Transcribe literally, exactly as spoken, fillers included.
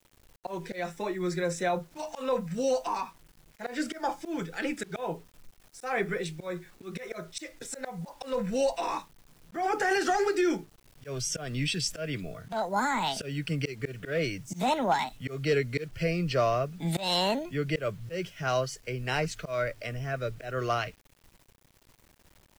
Okay, I thought you was gonna say a bottle of water. Can I just get my food? I need to go. Sorry, British boy. We'll get your chips and a bottle of water. Bro, what the hell is wrong with you? Yo, son, you should study more. But why? So you can get good grades. Then what? You'll get a good paying job. Then? You'll get a big house, a nice car, and have a better life.